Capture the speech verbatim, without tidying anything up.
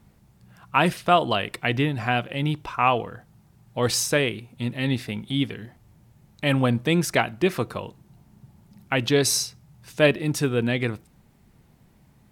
I felt like I didn't have any power or say in anything either. And when things got difficult, I just fed into the negative